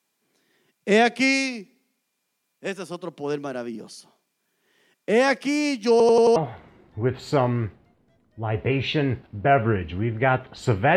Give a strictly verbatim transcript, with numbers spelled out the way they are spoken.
He aquí, este es otro poder maravilloso. He aquí yo. With some libation beverage. We've got Svet.